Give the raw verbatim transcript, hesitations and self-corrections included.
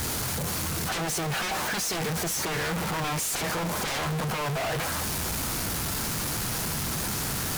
I was in hot pursuit of the scooter when I cycled down the boulevard.